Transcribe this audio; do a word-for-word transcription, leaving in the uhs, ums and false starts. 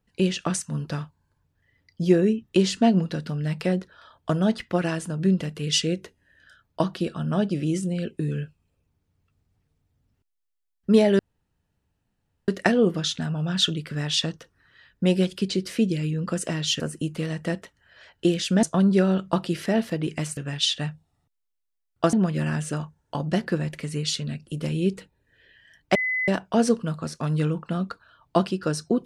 és azt mondta: jöjj, és megmutatom neked a nagy parázna büntetését, aki a nagy víznél ül. Mielőtt elolvasnám a második verset, még egy kicsit figyeljünk az első az ítéletet, és meg az angyal, aki felfedi ezt a versre. Az magyarázza a bekövetkezésének idejét azoknak az angyaloknak, akik az